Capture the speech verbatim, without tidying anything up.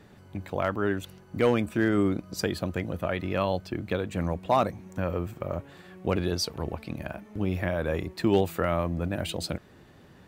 and collaborators going through, say, something with I D L to get a general plotting of uh, what it is that we're looking at. We had a tool from the National Center